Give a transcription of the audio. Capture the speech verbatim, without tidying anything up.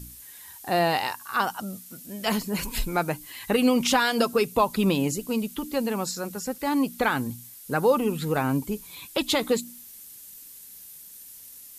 eh, a, vabbè, rinunciando a quei pochi mesi, quindi tutti andremo a sessantasette anni tranne lavori usuranti, e c'è questo